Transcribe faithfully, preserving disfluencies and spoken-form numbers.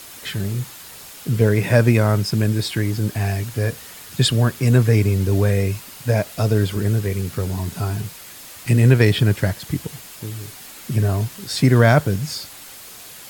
very heavy on some industries and ag that just weren't innovating the way that others were innovating for a long time. And innovation attracts people. Mm-hmm. You know, Cedar Rapids